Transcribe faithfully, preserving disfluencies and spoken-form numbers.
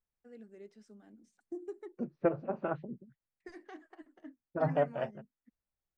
de los derechos humanos en Alemania.